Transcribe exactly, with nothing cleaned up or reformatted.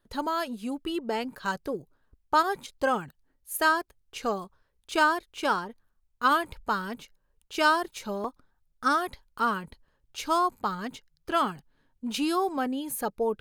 થમાં UP bank ખાતું પાંચ ત્રણ સાત છ ચાર ચાર આઠ પાંચ ચાર છ આઠ આઠ છ પાંચ ત્રણ જીઓ મની સપોર્ટ